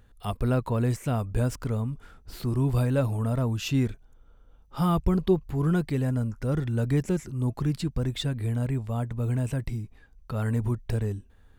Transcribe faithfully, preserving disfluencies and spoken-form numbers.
आपला कॉलेजचा अभ्यासक्रम सुरू व्हायला होणारा उशीर हा आपण तो पूर्ण केल्यानंतर लगेचच नोकरीची परीक्षा घेणारी वाट बघण्यासाठी कारणीभूत ठरेल.